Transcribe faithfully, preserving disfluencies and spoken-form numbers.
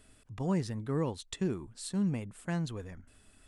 Boys and girls, too, soon made friends with him.